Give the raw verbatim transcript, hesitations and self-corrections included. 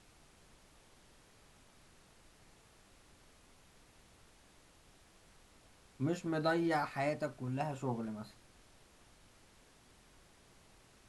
مش مضيع حياتك كلها شغل مثلا.